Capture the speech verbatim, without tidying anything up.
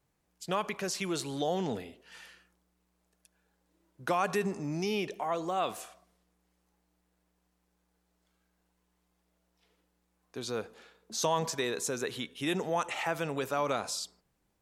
It's not because he was lonely. God didn't need our love. There's a song today that says that he, he didn't want heaven without us.